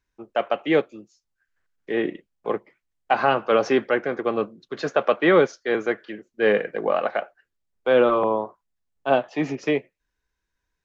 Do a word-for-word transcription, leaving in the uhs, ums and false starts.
Tapatíotls. Eh, porque, ajá, pero así prácticamente cuando escuchas tapatío es que es de aquí, de, de Guadalajara. Pero, ah, sí, sí, sí.